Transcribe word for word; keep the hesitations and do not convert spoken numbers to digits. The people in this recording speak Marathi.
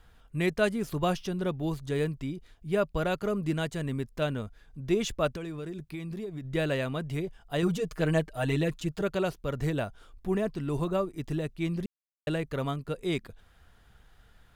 नेताजी सुभाषचंद्र बोस जयंती या पराक्रम दिनाच्या निमित्तानं देश पातळीवरील केंद्रीय विद्यालयामध्ये आयोजित करण्यात आलेल्या चित्रकला स्पर्धेला पुण्यात लोहगाव इथल्या केंद्रीय विद्यालय क्रमांक एक